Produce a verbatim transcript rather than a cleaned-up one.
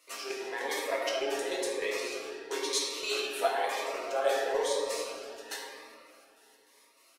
should be manufactured in Italy, which is key for accurate diagnosis.